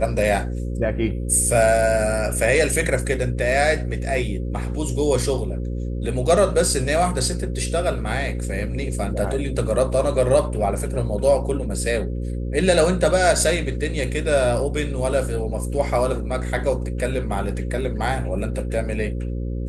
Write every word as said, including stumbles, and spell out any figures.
الكلام ده يعني. ده اكيد. ف... فهي الفكره في كده، انت قاعد متقيد محبوس جوه شغلك لمجرد بس ان هي واحده ست بتشتغل معاك، فاهمني؟ فانت ده هتقول لي انت حقيقي. جربت، انا جربت، وعلى فكره الموضوع كله مساوي. الا لو انت بقى سايب الدنيا كده اوبن ولا في ومفتوحه ولا في دماغك حاجه وبتتكلم مع اللي تتكلم معاه، ولا انت بتعمل ايه؟